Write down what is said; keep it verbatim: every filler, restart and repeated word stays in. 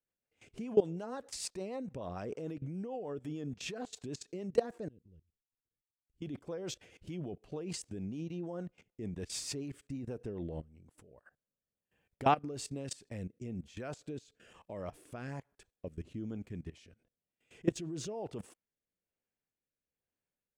He will not stand by and ignore the injustice indefinitely. He declares he will place the needy one in the safety that they're longing for. Godlessness and injustice are a fact of the human condition. It's a result of